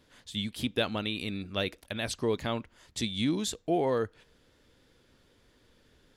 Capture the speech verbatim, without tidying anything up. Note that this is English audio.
So you keep that money in like an escrow account to use, or